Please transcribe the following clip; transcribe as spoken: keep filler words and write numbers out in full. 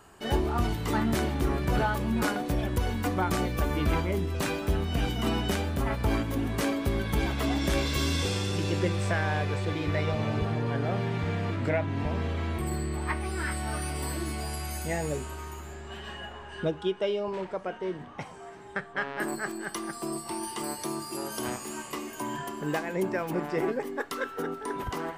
Sarap ang pansit. Laging hansit. Bakit? Nagtitipid? Titipid sa gasolina yung, yung ano, Grab mo. Yan, nag nagkita yung mga kapatid. Handa ka na yung chambuchel.